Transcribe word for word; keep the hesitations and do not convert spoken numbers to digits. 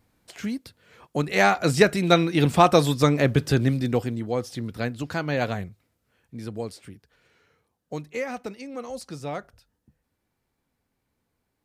Street. Und er, also sie hat ihn dann, ihren Vater sozusagen, ey, bitte, nimm den doch in die Wall Street mit rein. So kam er ja rein, in diese Wall Street. Und er hat dann irgendwann ausgesagt,